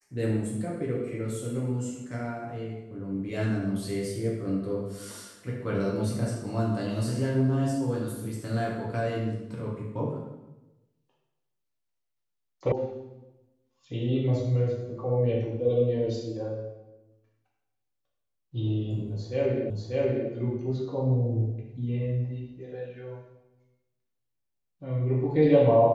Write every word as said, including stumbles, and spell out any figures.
De música, pero quiero solo música eh, colombiana. No sé si de pronto recuerdas música así como antaño. No sé si alguna vez, o bueno, estuviste en la época del tropipop. Pop, sí, más o menos fue como mi época de la universidad. Y no sé, habían grupos como, ¿quién dijera yo? Un grupo que se llamaba